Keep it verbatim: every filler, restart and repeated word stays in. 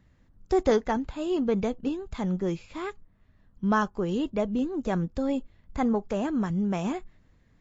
Tôi tự cảm thấy mình đã biến thành người khác. Ma quỷ đã biến dầm tôi thành một kẻ mạnh mẽ.